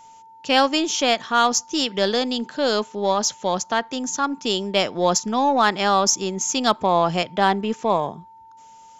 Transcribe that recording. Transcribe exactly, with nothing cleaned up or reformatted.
Kelvin shared how steep the learning curve was for starting something that was no one else in Singapore had done before